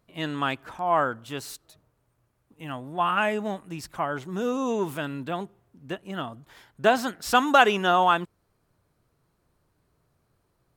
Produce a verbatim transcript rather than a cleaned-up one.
in my car just, you know, why won't these cars move? And don't, you know, doesn't somebody know I'm